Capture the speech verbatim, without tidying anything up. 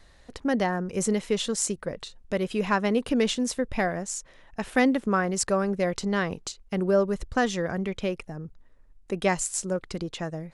Madame is an official secret, but if you have any commissions for Paris, a friend of mine is going there tonight, and will with pleasure undertake them." The guests looked at each other.